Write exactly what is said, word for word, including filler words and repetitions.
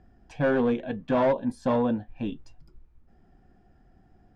terribly a dull and sullen hate.